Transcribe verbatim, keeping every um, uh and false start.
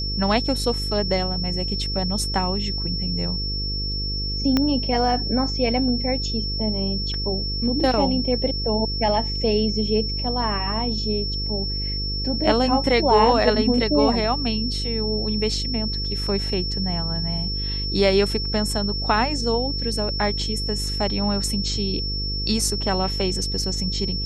Não é que eu sou fã dela, mas é que, tipo, é nostálgico, entendeu? Sim, é que ela... Nossa, e ela é muito artista, né? Tipo, tudo que ela Então, interpretou, que ela fez, o jeito que ela age, tipo, tudo é ela entregou, calculado, ela muito entregou real. realmente o, o investimento que foi feito nela, né? E aí eu fico pensando quais outros a- artistas fariam eu sentir isso que ela fez, as pessoas sentirem